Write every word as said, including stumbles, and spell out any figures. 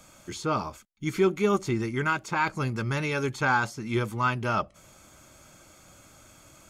yourself. You feel guilty that you're not tackling the many other tasks that you have lined up.